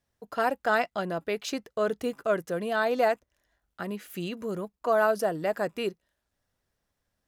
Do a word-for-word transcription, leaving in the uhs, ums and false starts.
मुखार कांय अनपेक्षीत अर्थीक अडचणी आयल्यात आनी फी भरूंक कळाव जाल्लेखातीर